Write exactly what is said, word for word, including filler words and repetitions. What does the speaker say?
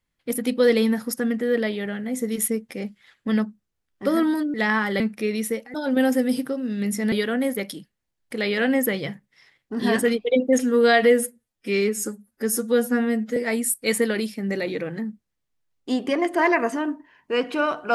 este tipo de leyendas justamente de La Llorona y se dice que, bueno, todo el Ajá. mundo la, la que dice, no, al menos en México menciona Llorona es de aquí, que La Llorona es de allá. Y o sea, Ajá. diferentes lugares que, su- que supuestamente ahí es es el origen de La Llorona. Y tienes toda la razón. De hecho,